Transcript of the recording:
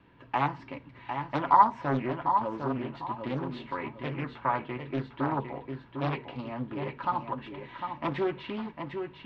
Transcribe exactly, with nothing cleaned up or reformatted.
asking. And also, your proposal needs to demonstrate that your project is doable, that it can be accomplished. And to achieve and to achieve